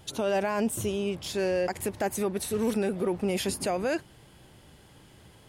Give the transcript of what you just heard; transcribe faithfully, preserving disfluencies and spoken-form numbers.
tolerancji czy akceptacji wobec różnych grup mniejszościowych.